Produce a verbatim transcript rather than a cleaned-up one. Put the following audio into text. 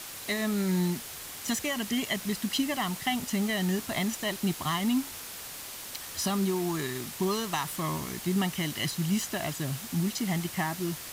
øhm, så sker der det, at hvis du kigger dig omkring, tænker jeg nede på anstalten i Brejning, som jo øh, både var for det, man kaldte asylister, altså multihandicappede,